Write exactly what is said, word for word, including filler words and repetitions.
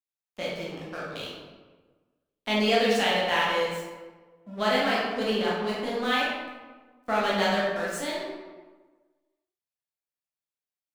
that didn't hurt me? And the other side of that is, what am I putting up with in life from another person